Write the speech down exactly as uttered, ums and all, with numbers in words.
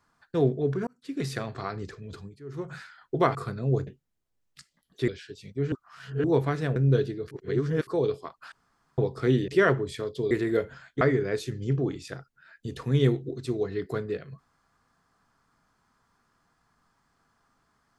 那我我不知道这个想法你同不同意？就是说，我把可能我这个事情，就是如果发现我真的这个优势够的话，我可以第二步需要做的这个法语来去弥补一下。你同意我就我这个观点吗？